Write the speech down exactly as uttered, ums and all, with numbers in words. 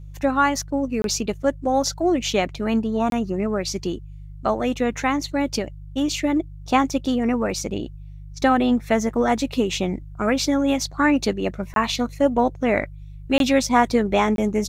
After high school, he received a football scholarship to Indiana University, but later transferred to Eastern Kentucky University, studying physical education. Originally aspiring to be a professional football player, Majors had to abandon this